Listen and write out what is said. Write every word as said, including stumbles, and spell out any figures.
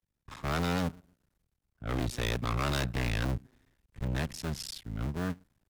Mahana, however you say it, Mahana Dan, connects us, remember,